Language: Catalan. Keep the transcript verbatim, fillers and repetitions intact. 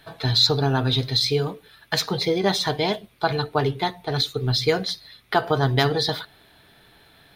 L'impacte sobre la vegetació es considera sever per la qualitat de les formacions que poden veure's afectades.